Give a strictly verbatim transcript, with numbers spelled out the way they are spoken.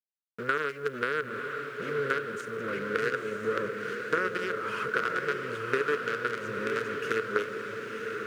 No, even then, even then, it's like manly, bro. Oh, dude, oh, God, I have these vivid memories of me as a kid, like,